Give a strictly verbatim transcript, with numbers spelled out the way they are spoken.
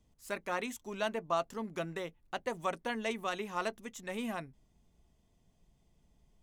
ਸਰਕਾਰੀ ਸਕੂਲਾਂ ਦੇ ਬਾਥਰੂਮ ਗੰਦੇ ਅਤੇ ਵਰਤਣ ਲਈ ਵਾਲੀ ਹਾਲਤ ਵਿੱਚ ਨਹੀਂ ਹਨ।